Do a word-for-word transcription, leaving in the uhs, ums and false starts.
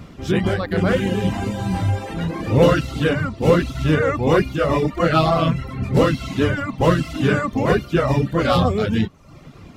Zing lekker mee. Potje, potje, potje opera. Potje, potje, potje opera.